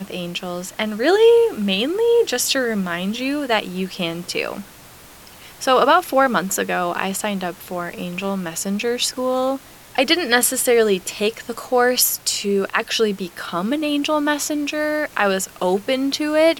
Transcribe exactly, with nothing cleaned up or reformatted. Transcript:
with angels, and really mainly just to remind you that you can too. So about four months ago, I signed up for Angel Messenger School. I didn't necessarily take the course to actually become an angel messenger. I was open to it